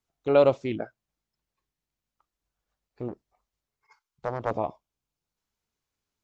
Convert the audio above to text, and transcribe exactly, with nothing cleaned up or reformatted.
Clorofila. Cl- Está muy pasado.